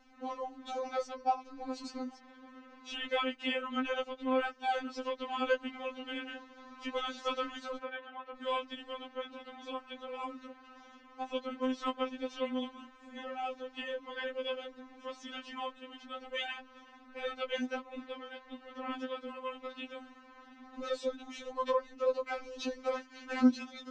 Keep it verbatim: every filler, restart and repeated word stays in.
Una zapato con la sostanza. Ci carichiero in maniera fattuale e non si è fatto male, quindi molto bene. Finché c'è stata lui saltare molto più alti di quando penso che non so che dall'altro. Ha fatto una buonissima partita solo in modo era un altro che magari poteva farsi al ginocchio, mi è giocato bene. È andata bene appunto, mi ha detto che non ha giocato una buona partita. Adesso è uscito un motorino, è entrato bene, c'è in